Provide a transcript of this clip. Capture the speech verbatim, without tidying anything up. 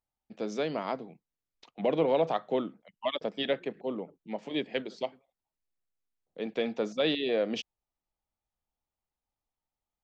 انت ازاي مقعدهم؟ وبرضه الغلط على الكل، الغلط هتلاقيه راكب كله، المفروض يتحبس صح. انت انت ازاي مش